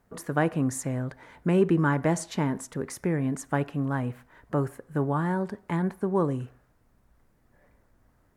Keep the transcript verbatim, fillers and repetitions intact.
the Vikings sailed may be my best chance to experience Viking life, both the wild and the woolly.